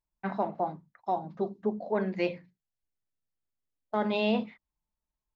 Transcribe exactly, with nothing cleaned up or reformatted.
ของของของทุกทุกคนสิตอนนี้